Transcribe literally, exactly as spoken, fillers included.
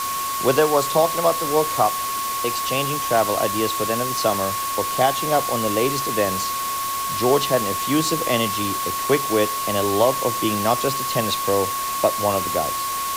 Whether it was talking about the World Cup, exchanging travel ideas for the end of the summer, or catching up on the latest events, George had an effusive energy, a quick wit, and a love of being not just a tennis pro, but one of the guys.